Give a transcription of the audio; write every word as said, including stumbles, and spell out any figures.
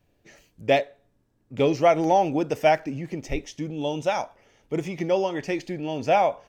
that goes right along with the fact that you can take student loans out. But if you can no longer take student loans out,